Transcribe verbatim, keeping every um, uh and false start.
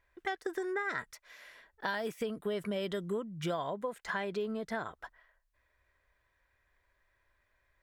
Better than that. I think we've made a good job of tidying it up.